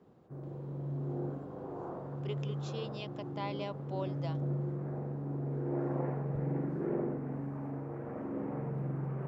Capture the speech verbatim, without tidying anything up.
приключения кота леопольда